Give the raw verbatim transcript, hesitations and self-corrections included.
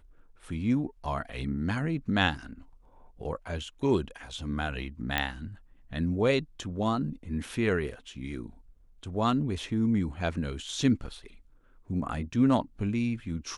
for you are a married man, or as good as a married man, and wed to one inferior to you, to one with whom you have no sympathy, whom I do not believe you